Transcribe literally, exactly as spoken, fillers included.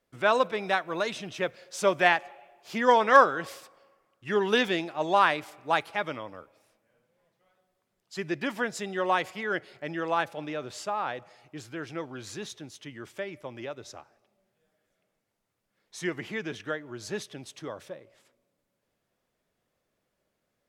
Developing that relationship so that here on earth, you're living a life like heaven on earth. See, the difference in your life here and your life on the other side is there's no resistance to your faith on the other side. See, over here, there's great resistance to our faith.